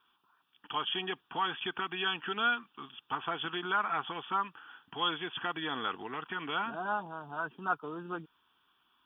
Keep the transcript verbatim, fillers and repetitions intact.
Toshkentga poyezd ketadigan kuni passajirlar asosan poyezdga chiqadiganlar bo'lar ekanda. Ha, ha, ha, shunaqa o'zbek